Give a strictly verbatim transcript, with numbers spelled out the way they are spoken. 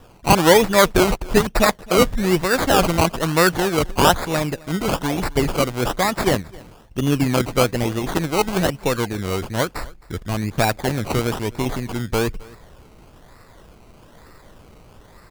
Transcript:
On Rose Northeast, two tech earth movers have announced a merger with Ashland Industries based out of Wisconsin. The newly merged organization will be headquartered in Rose North, with manufacturing and service locations in both